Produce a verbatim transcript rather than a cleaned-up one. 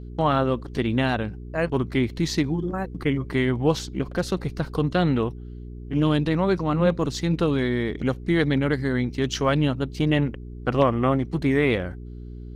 a adoctrinar, porque estoy segura que lo que vos, los casos que estás contando, el noventa y nueve coma nueve por ciento de los pibes menores de veintiocho años no tienen, perdón, no, ni puta idea.